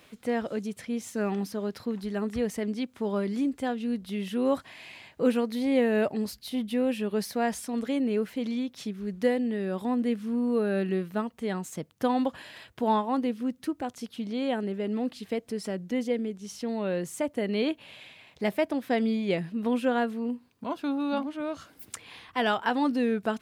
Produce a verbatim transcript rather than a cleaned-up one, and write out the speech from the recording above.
Auditeurs, auditrices, on se retrouve du lundi au samedi pour l'interview du jour. Aujourd'hui, euh, en studio, je reçois Sandrine et Ophélie qui vous donnent rendez-vous euh, le vingt et un septembre pour un rendez-vous tout particulier, un événement qui fête sa deuxième édition euh, cette année, la fête en famille. Bonjour à vous. Bonjour. Bonjour. Alors, avant de partir